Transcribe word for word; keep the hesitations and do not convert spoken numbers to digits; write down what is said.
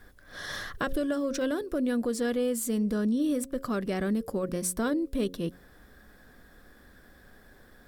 عبدالله اوچالان بنیانگذار زندانی حزب کارگران کردستان پی کی